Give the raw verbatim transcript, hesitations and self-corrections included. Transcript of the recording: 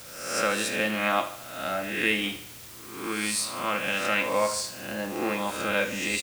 So just bending out uh, the ooze on a tonic box and then pulling off to an open G